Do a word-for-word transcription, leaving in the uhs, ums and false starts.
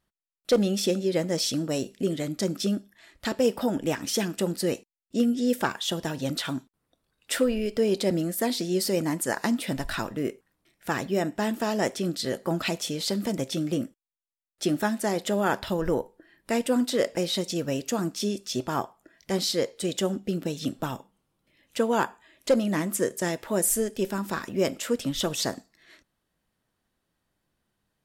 这名嫌疑人的行为令人震惊，他被控两项重罪，应依法受到严惩。出于对这名三十一岁男子安全的考虑，法院颁发了禁止公开其身份的禁令。警方在周二透露，该装置被设计为撞击即爆，但是最终并未引爆。周二，这名男子在珀斯地方法院出庭受审。